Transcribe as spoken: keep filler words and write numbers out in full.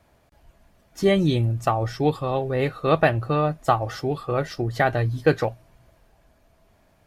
尖颖早熟禾为禾本科早熟禾属下的一个种。